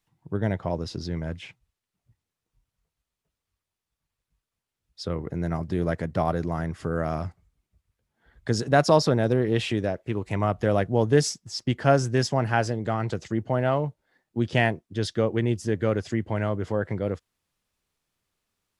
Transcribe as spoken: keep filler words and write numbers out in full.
we're going to call this a zoom edge. So, and then I'll do like a dotted line for, uh, because that's also another issue that people came up. They're like, well, this, because this one hasn't gone to three point oh, we can't just go, we need to go to three point oh before it can go to.